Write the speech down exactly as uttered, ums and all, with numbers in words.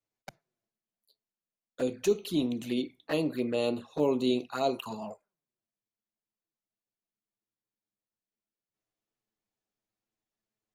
A jokingly angry man holding alcohol.